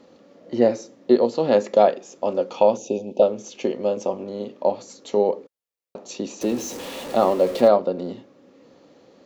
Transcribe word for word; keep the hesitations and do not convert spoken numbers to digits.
Yes, it also has guides on the cause, symptoms, treatments of knee osteoarthritis, and on the care of the knee.